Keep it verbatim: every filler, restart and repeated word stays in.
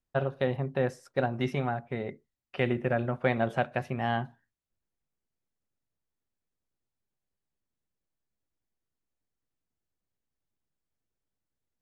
Claro que hay gente es grandísima que, que literal no pueden alzar casi nada.